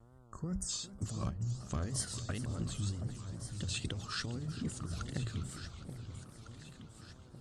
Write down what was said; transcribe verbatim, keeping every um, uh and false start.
Kurz war ein weißes Einhorn zu sehen, das jedoch scheu die Flucht ergriff.